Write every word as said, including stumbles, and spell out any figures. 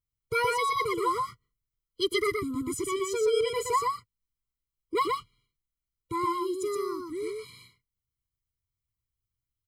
大丈夫だよ。いつだって私が一緒にいるでしょ。ね、大丈夫。